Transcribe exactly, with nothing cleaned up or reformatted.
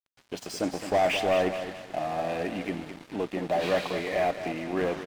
just a simple flashlight. Uh, you can look in directly at the rib